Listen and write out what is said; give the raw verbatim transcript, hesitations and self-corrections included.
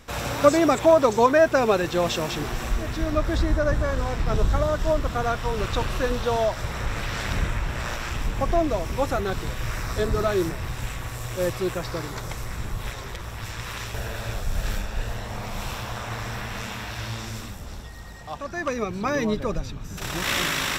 これ今高度ごメートルまで上昇します。注目していただきたいのはあのカラーコーンとカラーコーンの直線上、ほとんど誤差なくエンドラインも、えー、通過しております。例えば今前に頭出します。